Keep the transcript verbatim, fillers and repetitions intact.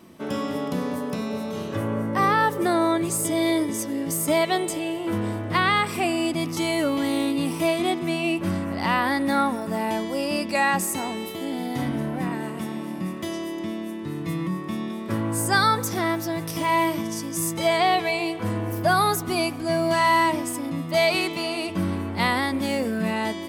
I've known you since we were seventeen. I hated you when you hated me, but I know that we got something right. Sometimes we'll catch you staring with those big blue eyes, and baby, I knew right